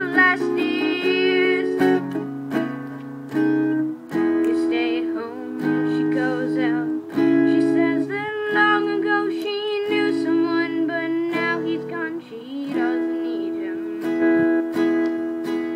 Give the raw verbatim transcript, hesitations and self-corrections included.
last years. You stay home if she goes out. She says that long ago she knew someone, but now he's gone. She doesn't